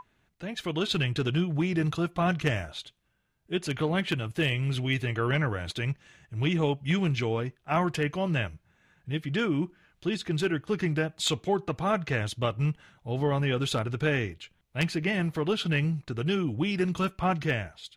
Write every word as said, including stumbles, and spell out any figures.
Thanks for listening to the new Weed and Cliff podcast. It's a collection of things we think are interesting, and we hope you enjoy our take on them. And if you do, please consider clicking that Support the Podcast button over on the other side of the page. Thanks again for listening to the new Weed and Cliff podcast.